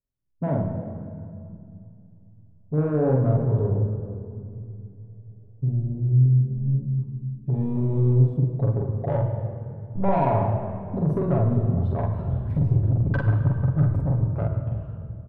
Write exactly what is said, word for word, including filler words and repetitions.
はい。おー、なるほど。うーん。えー、そっかそっか。まあ、でもそういうのは見に行きました。見に行くのかなと思ったら。